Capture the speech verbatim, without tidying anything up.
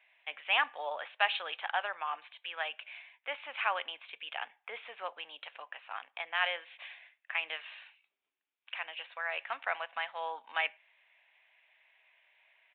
example, especially to other moms, to be like, this is how it needs to be done. This is what we need to focus on. And that is kind of kind of just where I come from with my whole my